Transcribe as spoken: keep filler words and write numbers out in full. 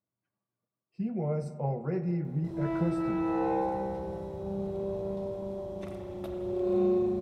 He was already reaccustomed.